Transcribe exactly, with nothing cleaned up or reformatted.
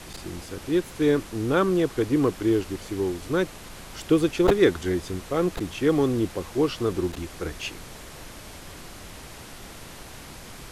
В силу соответствия нам необходимо прежде всего узнать, что за человек Джейсон Фанк и чем он не похож на других врачей.